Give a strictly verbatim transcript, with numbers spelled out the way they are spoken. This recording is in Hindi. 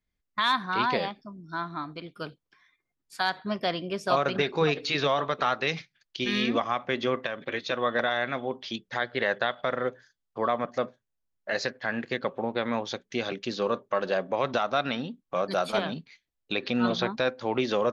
हाँ ठीक हाँ है। यार तुम, हाँ हाँ बिल्कुल, साथ में करेंगे और शॉपिंग। देखो एक चीज और बता दे कि हम्म। वहां पे जो टेम्परेचर वगैरह है ना वो ठीक ठाक ही रहता है, पर थोड़ा मतलब ऐसे ठंड के कपड़ों के हमें हो सकती है हल्की जरूरत पड़ जाए, बहुत ज्यादा नहीं, बहुत ज्यादा अच्छा। नहीं, लेकिन हाँ हो हाँ। सकता है थोड़ी जरूरत